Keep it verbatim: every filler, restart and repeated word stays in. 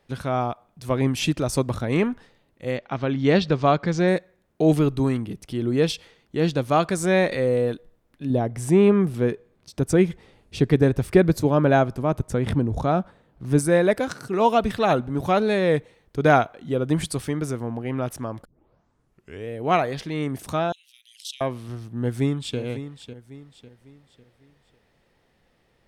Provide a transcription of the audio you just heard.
יש לך דברים שיט לעשות בחיים, אבל יש דבר כזה overdoing it, כאילו יש, יש דבר כזה להגזים, ושאתה צריך, שכדי לתפקד בצורה מלאה וטובה, אתה צריך מנוחה, וזה לקח לא רע בכלל, במיוחד ל, אתה יודע, ילדים שצופים בזה ואומרים לעצמם, וואלה, יש לי מבחן, ואני עכשיו מבין ש... מבין, שמבין, שמבין, שמבין,